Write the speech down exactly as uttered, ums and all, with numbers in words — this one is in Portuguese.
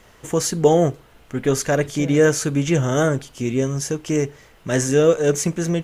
fosse bom, porque os caras queriam subir de rank, queriam não sei o que. Mas eu, eu simplesmente